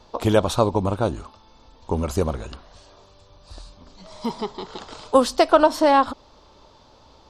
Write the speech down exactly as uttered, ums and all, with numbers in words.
¿Qué le ha pasado con Margallo? Con García Margallo. ¿Usted conoce a